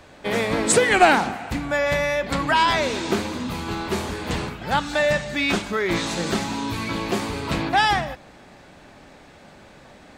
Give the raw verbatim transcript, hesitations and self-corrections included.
Sing it out. You may be right, I may be crazy.